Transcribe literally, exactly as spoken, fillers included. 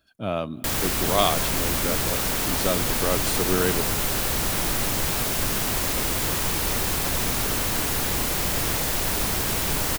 um, the garage. You know, we've got the inside of the garage, so we were able to